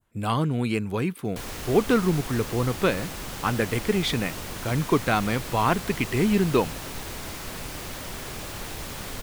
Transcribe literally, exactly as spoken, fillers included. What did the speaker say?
நானும் என் வொய்ஃபும் ஹோட்டல் ரூமுக்குள்ள போனப்ப அந்த டெகரேஷன கண்கொட்டாம பார்த்துக்கிட்டே இருந்தோம்.